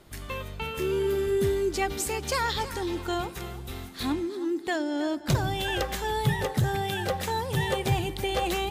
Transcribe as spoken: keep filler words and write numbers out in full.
जब से चाहा तुमको हम तो खोए खोए खोए खोए रहते हैं।